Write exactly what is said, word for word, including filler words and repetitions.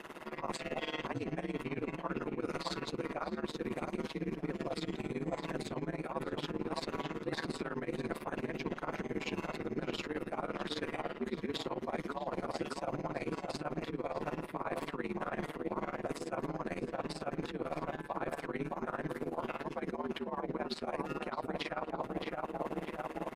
possible. I need many of you to partner with us so that God and our city can continue to be a blessing to you and so many others who listen. Please consider making a financial contribution to the ministry of God in our city. You can do so by calling us at seven one eight, seven two zero, five three nine four. That's seven one eight, seven two zero, five three nine four. Or by going to our website, calvary chapel